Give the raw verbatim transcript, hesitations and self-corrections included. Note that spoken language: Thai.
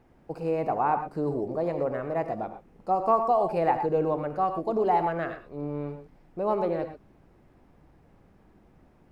โอเคแต่ว่าคือหูมันก็ยังโดนน้ำไม่ได้แต่แบบก็ก็ก็โอเคแหละคือโดยรวมมันก็กูก็ดูแลมันอ่ะอืมไม่ว่ามันเป็นยังไง